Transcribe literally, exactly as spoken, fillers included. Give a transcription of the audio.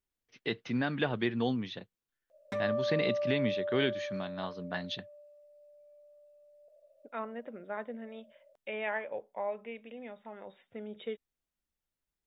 ettiğinden bile haberin olmayacak. Yani bu seni etkilemeyecek. Öyle düşünmen lazım bence. Anladım. Zaten hani eğer o algıyı bilmiyorsan ve o sistemin içerisinde